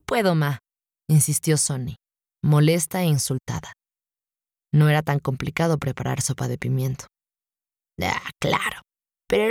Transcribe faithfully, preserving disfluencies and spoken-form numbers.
Puedo, ma, insistió Sonny, molesta e insultada. No era tan complicado preparar sopa de pimiento. Ah, claro, pero